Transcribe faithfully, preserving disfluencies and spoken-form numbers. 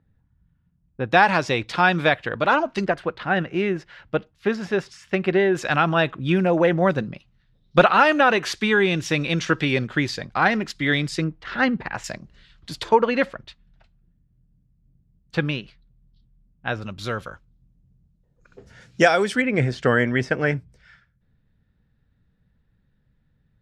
that that has a time vector. But I don't think that's what time is, but physicists think it is, and I'm like, you know way more than me. But I'm not experiencing entropy increasing. I am experiencing time passing, which is totally different to me as an observer. Yeah, I was reading a historian recently